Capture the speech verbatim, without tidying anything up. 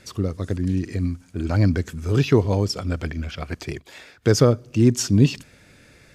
School of Academy im Langenbeck-Virchow-Haus an der Berliner Charité. Besser geht's nicht.